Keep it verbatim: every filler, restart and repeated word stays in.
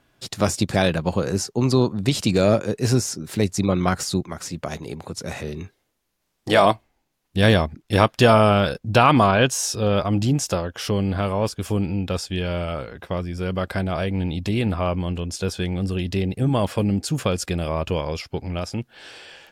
was die Perle der Woche ist. Umso wichtiger ist es, vielleicht Simon, magst du, magst du die beiden eben kurz erhellen? Ja. Ja, ja. Ihr habt ja damals äh, am Dienstag schon herausgefunden, dass wir quasi selber keine eigenen Ideen haben und uns deswegen unsere Ideen immer von einem Zufallsgenerator ausspucken lassen.